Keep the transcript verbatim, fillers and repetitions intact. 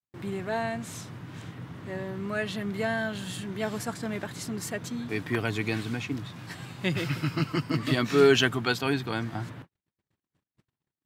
Bill Evans. Euh, moi, j'aime bien, j'aime bien ressortir mes partitions de Satie. Et puis Rage Against the Machine aussi. Et puis un peu Jaco Pastorius quand même. Hein.